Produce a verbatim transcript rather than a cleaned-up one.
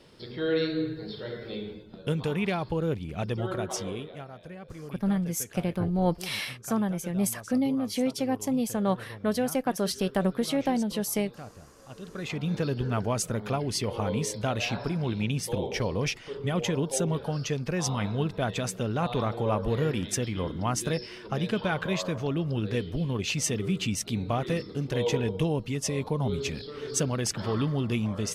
Întărirea apărării a democrației. ことなんですけれども、そうなんですよね。昨年のじゅういちがつにその路上生活をしていたろくじゅう代の女性。Atât președintele dumneavoastră Klaus Iohannis, dar și primul ministru Cioloș mi-au cerut să mă concentrez mai mult pe această latură a colaborării țărilor noastre, adică pe a crește volumul de bunuri și servicii schimbate între cele două piețe economice, să măresc volumul de investiții